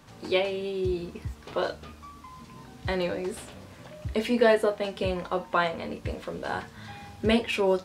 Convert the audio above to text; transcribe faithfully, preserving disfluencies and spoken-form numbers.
Yay! But anyways, if you guys are thinking of buying anything from there, make sure